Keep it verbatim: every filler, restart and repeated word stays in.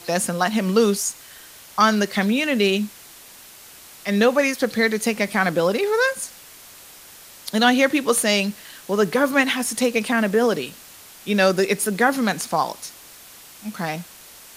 this and let him loose on the community, and nobody's prepared to take accountability for this. And I hear people saying, well, the government has to take accountability. You know, the, it's the government's fault. Okay.